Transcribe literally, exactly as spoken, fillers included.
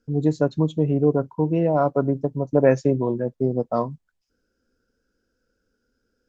मुझे सचमुच में हीरो रखोगे या आप अभी तक मतलब ऐसे ही बोल रहे थे, ये बताओ।